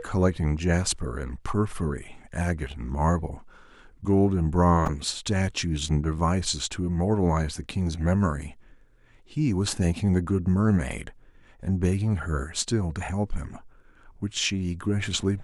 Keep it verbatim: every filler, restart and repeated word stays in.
collecting jasper and porphyry, agate and marble, gold and bronze, statues and devices to immortalize the king's memory. He was thanking the good mermaid and begging her still to help him, which she graciously